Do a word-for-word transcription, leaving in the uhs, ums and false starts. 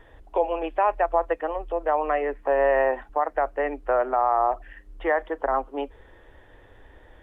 Comunitatea poate că nu întotdeauna este foarte atentă la ceea ce transmit